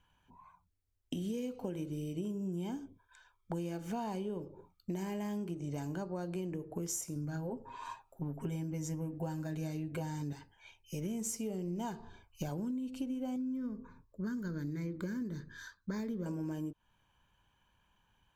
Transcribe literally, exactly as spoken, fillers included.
yeekolera erinnya bwe yavaayo n'alangirira nga bw'agenda okwesimbawo ku bukulembeze bw'eggwanga lya Uganda. Era ensi yonna yawuniikirira nnyo kubanga bannayuganda baali bamumanyi.